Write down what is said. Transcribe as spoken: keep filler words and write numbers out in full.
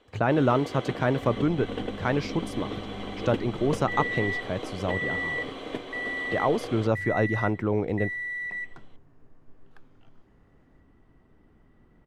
kleine Land hatte keine Verbündeten, keine Schutzmacht, stand in großer Abhängigkeit zu Saudi-Arabien. Der Auslöser für all die Handlungen in den